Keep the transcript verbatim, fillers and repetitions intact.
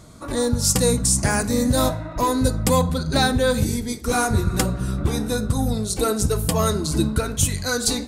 And the stakes adding up on the corporate ladder, he be climbing up with the goons, guns, the funds, the country urgent.